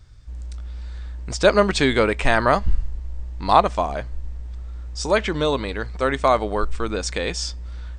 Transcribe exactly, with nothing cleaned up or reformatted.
In step number two, go to Camera, Modify, select your millimeter, thirty-five will work for this case,